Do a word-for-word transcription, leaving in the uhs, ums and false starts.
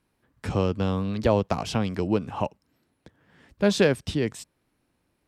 可能要打上一个问号。但是 F T X